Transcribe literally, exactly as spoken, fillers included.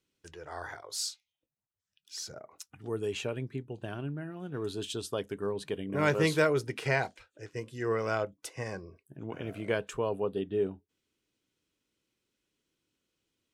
at our house. So were they shutting people down in Maryland, or was this just like the girls getting nervous? No, I think that was the cap. I think you were allowed ten. And, and if you got twelve, what'd they do?